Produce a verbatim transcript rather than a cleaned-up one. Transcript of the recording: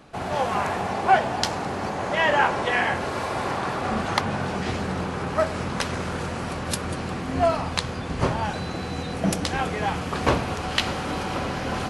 Get up there! Now get up.